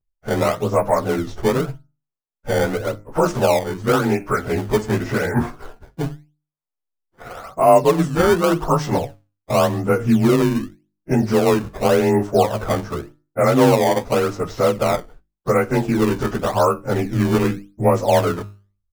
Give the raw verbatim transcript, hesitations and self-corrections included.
and that was up on his Twitter. And uh, first of all, it's very neat printing, puts me to shame. uh, but it was very, very personal, um, that he really enjoyed playing for a country. And I know a lot of players have said that, but I think he really took it to heart, and he, he really was honored